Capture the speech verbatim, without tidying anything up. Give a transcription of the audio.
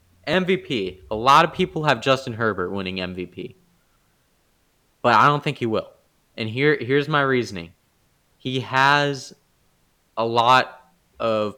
M V P. A lot of people have Justin Herbert winning M V P. But I don't think he will. And here, here's my reasoning. He has a lot of